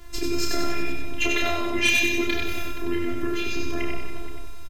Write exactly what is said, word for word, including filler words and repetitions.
In the sky, Chakao wished he would have remembered his umbrella.